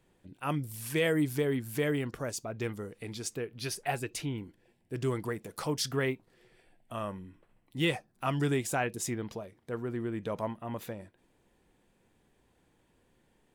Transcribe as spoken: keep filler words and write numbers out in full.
I'm very, very, very impressed by Denver, and just their, just as a team, they're doing great. Their coach's great. Um, yeah, I'm really excited to see them play. They're really, really dope. I'm I'm a fan.